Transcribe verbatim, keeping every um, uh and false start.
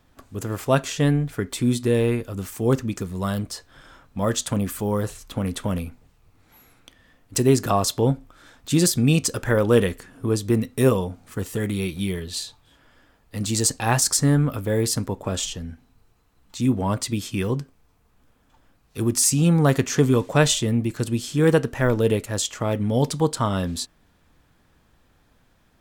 With a reflection for Tuesday of the fourth week of Lent, March twenty-fourth, twenty twenty. In today's Gospel, Jesus meets a paralytic who has been ill for thirty-eight years, and Jesus asks him a very simple question. Do you want to be healed? It would seem like a trivial question because we hear that the paralytic has tried multiple times